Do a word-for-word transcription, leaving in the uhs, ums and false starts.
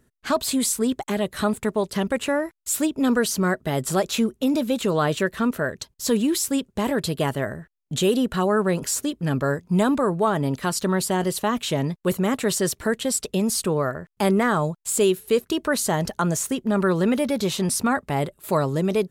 Helps you sleep at a comfortable temperature? Sleep Number Smart Beds let you individualize your comfort, so you sleep better together. J D Power ranks Sleep Number number one in customer satisfaction with mattresses purchased in-store. And now, save fifty percent on the Sleep Number Limited Edition Smart Bed for a limited